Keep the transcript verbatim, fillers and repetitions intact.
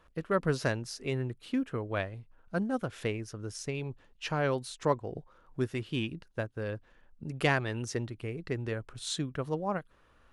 It represents, in an acuter way, another phase of the same child struggle with the heat that the gamins indicate in their pursuit of the water.